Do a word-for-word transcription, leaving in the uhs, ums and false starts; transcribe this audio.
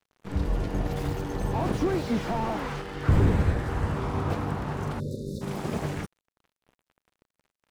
I'll treat you, pal.